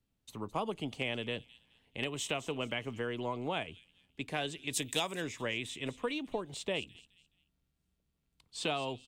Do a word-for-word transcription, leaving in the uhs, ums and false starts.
the Republican candidate, and it was stuff that went back a very long way because it's a governor's race in a pretty important state. So